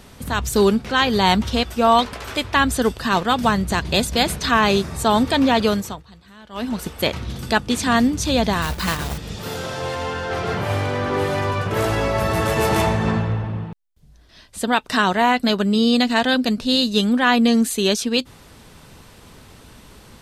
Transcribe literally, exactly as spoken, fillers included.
สาบสูญใกล้แหลมเคปยอร์กติดตามสรุปข่าวรอบวันจาก เอส บี เอส ไทยสองกันยายนสองพันห้าร้อยหกสิบเจ็ดกับดิฉันชยดาพาวสำหรับข่าวแรกในวันนี้นะคะเริ่มกันที่หญิงรายหนึ่งเสียชีวิต